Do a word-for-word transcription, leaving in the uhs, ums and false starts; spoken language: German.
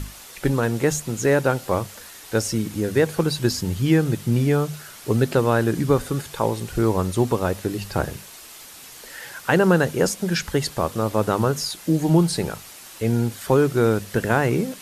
Ich bin meinen Gästen sehr dankbar, dass sie ihr wertvolles Wissen hier mit mir und mittlerweile über fünftausend Hörern so bereitwillig teilen. Einer meiner ersten Gesprächspartner war damals Uwe Munzinger. In Folge drei